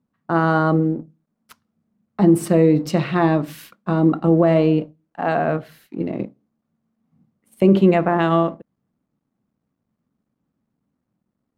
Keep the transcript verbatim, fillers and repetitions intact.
Um, and so to have um, a way of, you know, thinking about